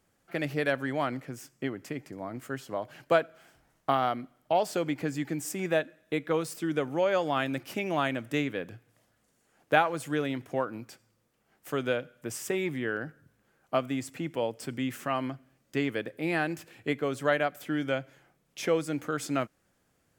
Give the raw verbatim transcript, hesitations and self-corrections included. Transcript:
I'm not going to hit every one because it would take too long, first of all. But um, also because you can see that it goes through the royal line, the king line of David. That was really important for the, the Savior of these people to be from David. And it goes right up through the chosen person of